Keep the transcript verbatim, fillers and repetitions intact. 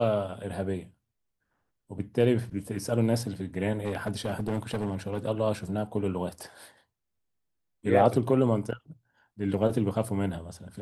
إرهابية. وبالتالي بيسألوا الناس اللي في الجيران، ايه حد شاف حد منكم شاف المنشورات؟ قال له اه شفناها بكل اللغات. يا بيبعتوا لكل منطقة للغات اللي بيخافوا منها، مثلا في